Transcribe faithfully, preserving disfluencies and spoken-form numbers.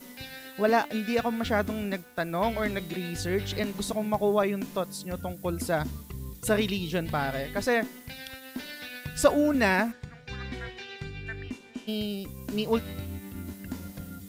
wala, hindi ako masyadong nagtanong or nag-research and gusto kong makuha yung thoughts nyo tungkol sa sa religion, pare. Kasi sa una ni ni